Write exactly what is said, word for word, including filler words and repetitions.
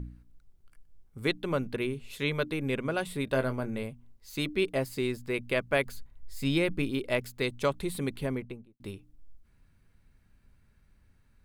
ਵਿੱਤ ਮੰਤਰੀ ਸ਼੍ਰੀਮਤੀ ਨਿਰਮਲਾ ਸੀਤਾਰਮਨ ਨੇ ਸੀਪੀਐੱਸਈਜ਼ ਦੇ ਕੈਪੇਕਸ ਸੀਏਪੀਈਐਕਸ ਤੇ ਚੌਥੀ ਸਮੀਖਿਆ ਮੀਟਿੰਗ ਕੀਤੀ।